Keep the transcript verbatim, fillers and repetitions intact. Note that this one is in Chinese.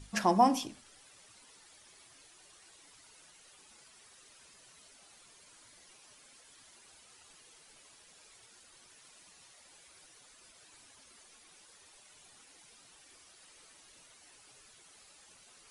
长方体。